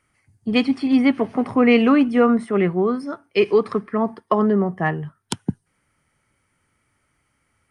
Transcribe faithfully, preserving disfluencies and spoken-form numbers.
Il est utilisé pour contrôler l'oïdium sur les roses et autres plantes ornementales.